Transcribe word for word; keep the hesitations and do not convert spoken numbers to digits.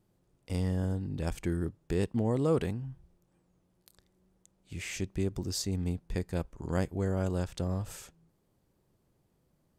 And after a bit more loading, you should be able to see me pick up right where I left off.